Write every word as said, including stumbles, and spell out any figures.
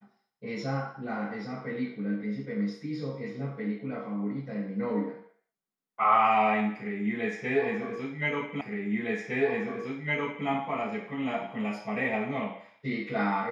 Esa, la, esa película, El Príncipe Mestizo, es la película favorita de mi novia. Ah, increíble, es que eso, eso es mero plan, increíble, es que eso, eso es mero plan para hacer con la, con las parejas, ¿no? Sí, claro.